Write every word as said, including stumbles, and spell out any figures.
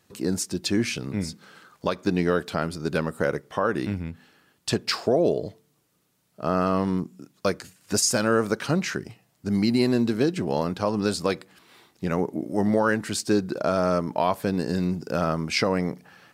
institutions mm. like the New York Times or the Democratic Party mm-hmm. to troll um, like the center of the country, the median individual, and tell them there's like, you know, we're more interested um, often in um, showing